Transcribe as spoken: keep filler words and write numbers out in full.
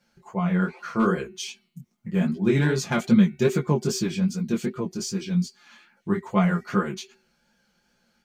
require courage. Again, leaders have to make difficult decisions, and difficult decisions require courage.